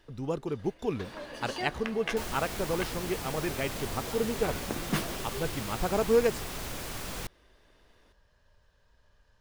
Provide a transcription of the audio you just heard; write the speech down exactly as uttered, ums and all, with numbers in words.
দুবার করে বুক করলেন আর এখন বলছেন আরেকটা দলের সঙ্গে আমাদের গাইডকে ভাগ করে নিতে হবে। আপনার কি মাথা খারাপ হয়ে গেছে?